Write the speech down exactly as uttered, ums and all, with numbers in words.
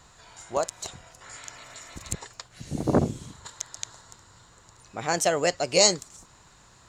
What? My hands are wet again.